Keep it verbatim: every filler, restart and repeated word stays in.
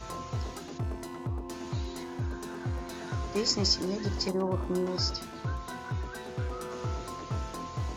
Песня семья Дегтяревых «Милость».